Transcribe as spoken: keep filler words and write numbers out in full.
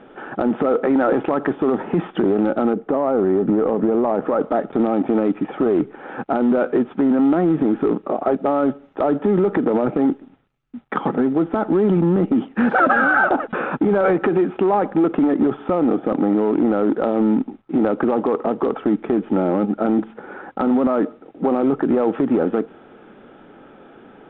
And so, you know, it's like a sort of history and a, and a diary of your of your life right back to nineteen eighty-three. And uh, it's been amazing. Sort of, I, I I do look at them. I think, God, was that really me? You know, because it's like looking at your son or something, or you know, um, you know, because I've got I've got three kids now, and and and when I when I look at the old videos, I